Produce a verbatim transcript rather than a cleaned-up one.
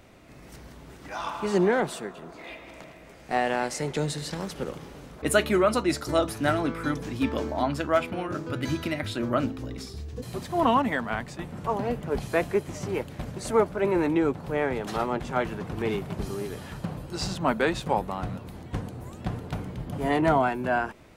He's a neurosurgeon at uh, Saint Joseph's Hospital. It's like he runs all these clubs to not only prove that he belongs at Rushmore, but that he can actually run the place. What's going on here, Maxie? Oh, hey, Coach Beck. Good to see you. This is where we're putting in the new aquarium. I'm on charge of the committee, if you can believe it. This is my baseball diamond. Yeah, I know, and uh,